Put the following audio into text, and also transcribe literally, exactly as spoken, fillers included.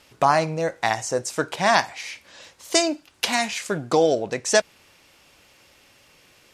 buying their assets for cash. Think cash for gold, except